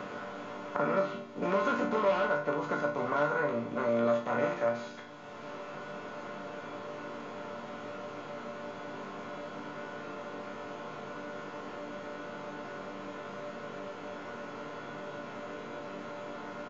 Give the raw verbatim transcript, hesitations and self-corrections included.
Además, no sé si tú lo hagas, te buscas a tu madre en, en las parejas.